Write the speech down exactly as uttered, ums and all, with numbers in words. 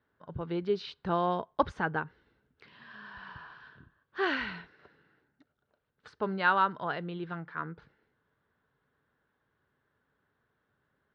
opowiedzieć, to obsada. Wspomniałam o Emily Van Camp.